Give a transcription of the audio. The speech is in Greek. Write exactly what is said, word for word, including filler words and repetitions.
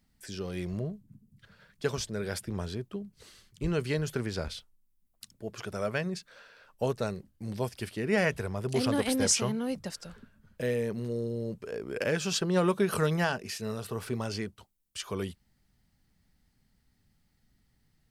στη ζωή μου και έχω συνεργαστεί μαζί του είναι ο Ευγένιος Τρεβιζάς. Που όπως καταλαβαίνεις, όταν μου δόθηκε ευκαιρία έτρεμα, δεν μπορούσα Εννο, να το πιστέψω. Εννοείται αυτό. Ε, μου έσωσε μια ολόκληρη χρονιά η συναναστροφή μαζί του, ψυχολογική.